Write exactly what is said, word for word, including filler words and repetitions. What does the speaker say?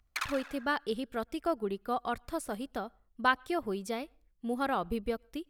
ହୋଇଥିବା ଏହି ପ୍ରତୀକଗୁଡ଼ିକ ଅର୍ଥ ସହିତ ବାକ୍ୟ ହୋଇଯାଏ, ମୁହଁର ଅଭିବ୍ୟକ୍ତି